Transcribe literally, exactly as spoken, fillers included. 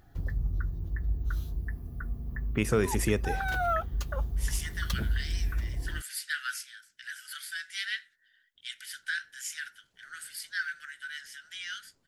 Piso diecisiete. diecisiete, bueno, ahí son oficinas vacías. El ascensor se detiene y el piso está desierto. En una oficina ven monitores encendidos